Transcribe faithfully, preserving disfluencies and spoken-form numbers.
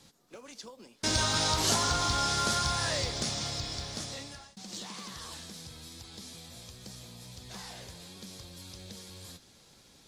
Nobody told me.